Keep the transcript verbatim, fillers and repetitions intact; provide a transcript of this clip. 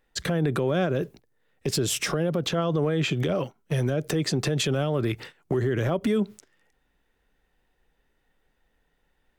kind of go at it. It says, train up a child in the way he should go. And that takes intentionality. We're here to help you.